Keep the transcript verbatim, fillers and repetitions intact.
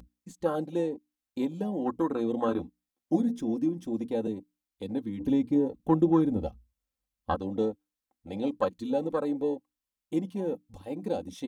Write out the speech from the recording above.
സ്റ്റാൻഡിലെ എല്ലാ ഓട്ടോ ഡ്രൈവർമാരും ഒരു ചോദ്യവും ചോദിക്കാതെ എന്നെ വീട്ടിലേക്ക് കൊണ്ടുപോയിരുന്നതാ. അതുകൊണ്ട് നിങ്ങൾ പറ്റില്ല എന്ന് പറയുമ്പോ എനിക്ക് ഭയങ്കര അതിശയം.